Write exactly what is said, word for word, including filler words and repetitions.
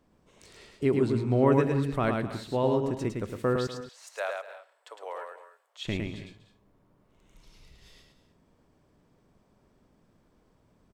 It was more than his pride could swallow to take the first step toward change.